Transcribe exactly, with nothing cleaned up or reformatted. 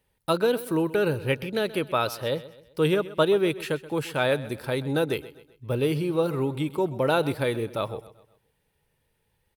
अगर floater retina के पास है, तो यह पर्यवेक्षक को शायद दिखाई न दे, भले ही वह रोगी को बड़ा दिखाई देता हो।